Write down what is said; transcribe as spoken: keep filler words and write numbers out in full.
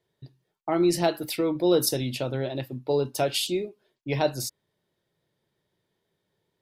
Armies had to throw bullets at each other, and if a bullet touched you, you had to